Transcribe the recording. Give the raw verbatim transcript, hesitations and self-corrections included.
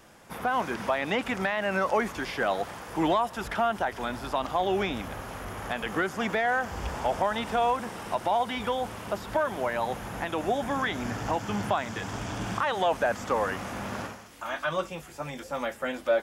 Founded by a naked man in an oyster shell who lost his contact lenses on Halloween. And a grizzly bear, a horny toad, a bald eagle, a sperm whale, and a wolverine helped him find it. I love that story. I I'm looking for something to send my friends back